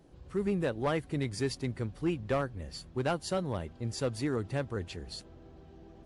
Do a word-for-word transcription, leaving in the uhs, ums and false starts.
proving that life can exist in complete darkness, without sunlight, in sub-zero temperatures.